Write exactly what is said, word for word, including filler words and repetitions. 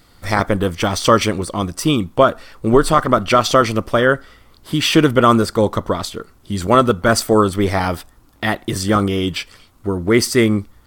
happened if Josh Sargent was on the team. But when we're talking about Josh Sargent, a player, he should have been on this Gold Cup roster. He's one of the best forwards we have at his young age. We're wasting